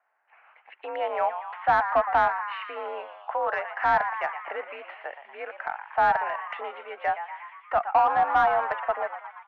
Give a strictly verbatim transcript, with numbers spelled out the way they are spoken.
W imieniu psa, kota, świni, kury, karpia, rybitwy, wilka, sarny czy niedźwiedzia, to one mają być podmiotowe.